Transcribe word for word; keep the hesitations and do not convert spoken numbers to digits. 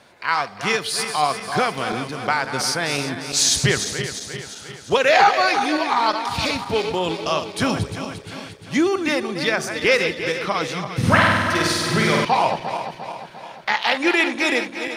Our gifts are governed by the same Spirit. Whatever you are capable of doing, you didn't just get it because you practiced real hard. And you didn't get it